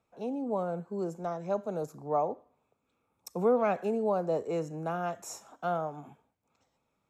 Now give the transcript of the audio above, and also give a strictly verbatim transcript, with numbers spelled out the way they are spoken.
Anyone who is not helping us grow, if we're around anyone that is not um,